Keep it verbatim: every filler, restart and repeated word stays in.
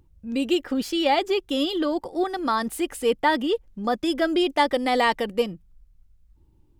मिगी खुशी ऐ जे केईं लोक हून मानसिक सेह्ता गी मती गंभीरता कन्नै लै करदे न।